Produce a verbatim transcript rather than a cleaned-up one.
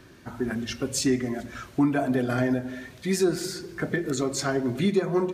Bilder, die Spaziergänger, Hunde an der Leine. Dieses Kapitel soll zeigen, wie der Hund